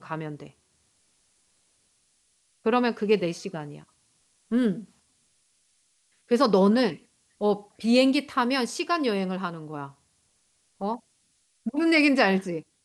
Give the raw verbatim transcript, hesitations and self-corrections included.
가면 돼. 그러면 그게 네 시간이야. 음. 그래서 너는 어, 비행기 타면 시간 여행을 하는 거야. 어? 무슨 얘기인지 알지?